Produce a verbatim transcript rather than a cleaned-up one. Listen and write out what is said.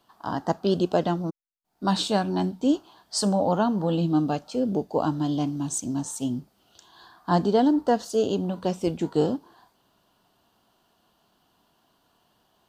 Uh, tapi di padang mahsyar nanti semua orang boleh membaca buku amalan masing-masing. Uh, di dalam tafsir Ibn Kathir juga